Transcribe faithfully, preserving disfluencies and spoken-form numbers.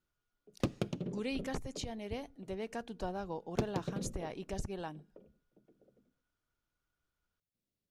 Gure ikastetxean ere debekatuta dago horrela janztea ikasgelan.